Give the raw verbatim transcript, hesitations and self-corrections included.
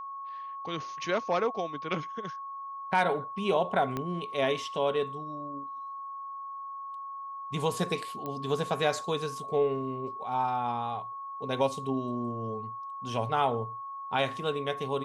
Quando eu estiver fora, eu como, entendeu? Cara, o pior pra mim é a história do de você ter que de você fazer as coisas com a o negócio do do jornal. Aí aquilo ali me aterroriza.